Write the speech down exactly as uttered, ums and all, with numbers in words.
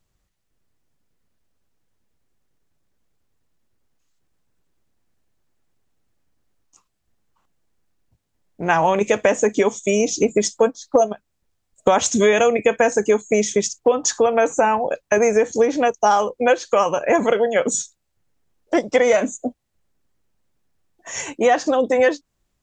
Não, a única peça que eu fiz e fiz de ponto de exclamação. Gosto de ver, a única peça que eu fiz, fiz de ponto de exclamação a dizer Feliz Natal na escola. É vergonhoso. Em criança. E acho que não tinhas.